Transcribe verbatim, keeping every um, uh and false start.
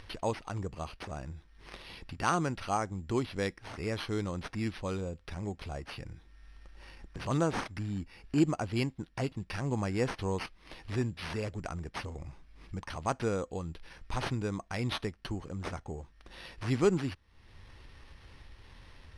durchaus angebracht sein. Die Damen tragen durchweg sehr schöne und stilvolle Tango-Kleidchen. Besonders die eben erwähnten alten Tango-Maestros sind sehr gut angezogen, mit Krawatte und passendem Einstecktuch im Sakko. Sie würden sich